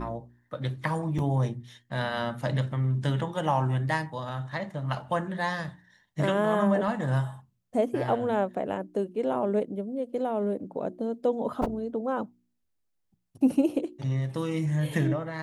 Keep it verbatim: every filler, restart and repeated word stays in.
phải được trau dồi, à, phải được từ trong cái lò luyện đan của Thái Thượng Lão Quân ra thì lúc đó nó mới À, nói được. thế thì ông À, là phải là từ cái lò luyện giống như cái lò luyện của Tô, Tô Ngộ Không ấy đúng không? thì tôi từ đó ra